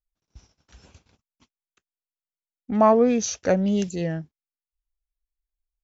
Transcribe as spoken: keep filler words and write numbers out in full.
малыш комедия